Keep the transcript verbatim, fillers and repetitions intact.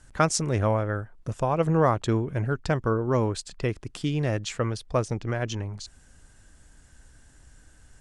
Constantly, however, the thought of Naratu and her temper arose to take the keen edge from his pleasant imaginings.